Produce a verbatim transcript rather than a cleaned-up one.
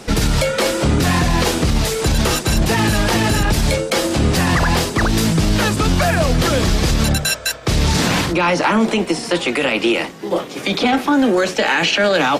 Guys, I don't think this is such a good idea. Look, if you can't find the words to ask Charlotte out,